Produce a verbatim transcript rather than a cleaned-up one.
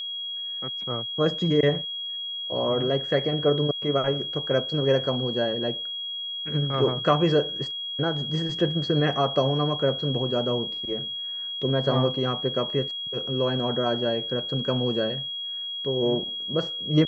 अच्छा। फर्स्ट ये है। और हम्म। लाइक सेकंड कर दूंगा कि भाई तो करप्शन वगैरह कम हो जाए, लाइक हाँ जो हाँ काफ़ी ना, जिस स्टेट से मैं आता हूँ ना, वहाँ करप्शन बहुत ज़्यादा होती है। तो मैं चाहूँगा हाँ। कि यहाँ पे काफ़ी अच्छा लॉ एंड ऑर्डर आ जाए, करप्शन कम हो जाए। तो हम्म। बस ये